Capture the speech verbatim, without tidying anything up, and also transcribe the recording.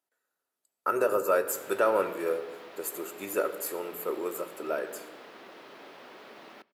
Andererseits bedauern wir das durch diese Aktionen verursachte Leid.